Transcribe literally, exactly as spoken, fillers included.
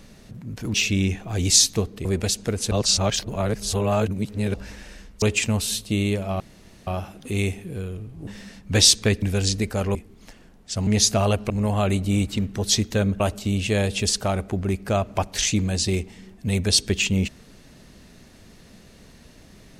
vyučí a jistoty, aby bezprecedentní sášlu a solární společnosti a, a i bezpečí Univerzity Karlovy. Samozřejmě stále pro mnoha lidí tím pocitem platí, že Česká republika patří mezi nejbezpečnější.